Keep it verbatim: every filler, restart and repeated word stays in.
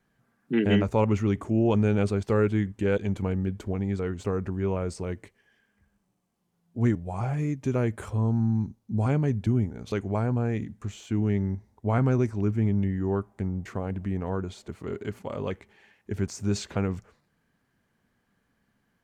Mm-hmm. And I thought it was really cool. And then as I started to get into my mid twenties, I started to realize like, wait, why did I come, why am I doing this? Like, why am I pursuing, why am I like living in New York and trying to be an artist if, if I like, if it's this kind of